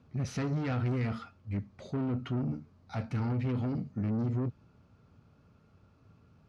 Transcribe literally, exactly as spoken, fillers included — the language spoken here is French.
La saillie arrière du pronotum atteint environ le niveau